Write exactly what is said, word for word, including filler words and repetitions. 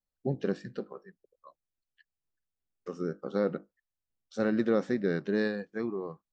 un trescientos por ciento. ¿No? Entonces, pasar, pasar el litro de aceite de tres euros